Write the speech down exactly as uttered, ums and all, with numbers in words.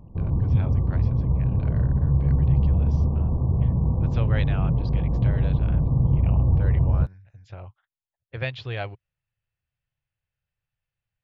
because uh, housing prices in Canada are, are a bit ridiculous. Um, but so right now I'm just getting started. I'm, you know, I'm thirty-one, and so eventually I will